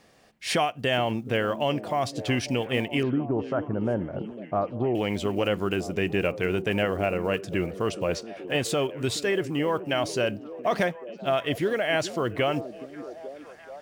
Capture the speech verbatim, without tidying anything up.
shot down their unconstitutional and illegal Second Amendment uh, rulings or whatever it is that they did up there that they never had a right to do in the first place. And so the state of New York now said, okay, uh, if you're going to ask for a gun